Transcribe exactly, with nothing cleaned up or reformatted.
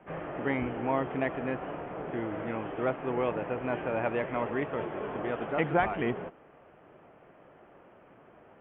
to bring more connectedness to, you know, the rest of the world that doesn't necessarily have the economic resources to be able to justify. Exactly.